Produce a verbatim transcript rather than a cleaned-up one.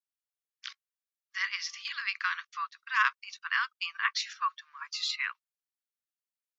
Der is it hiele wykein in fotograaf dy't foar elk wie in aksjefoto meitsje sil.